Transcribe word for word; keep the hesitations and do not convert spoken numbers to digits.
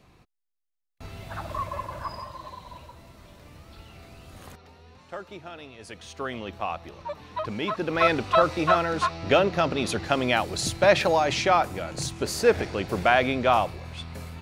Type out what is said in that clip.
Turkey hunting is extremely popular. To meet the demand of turkey hunters, gun companies are coming out with specialized shotguns specifically for bagging gobblers.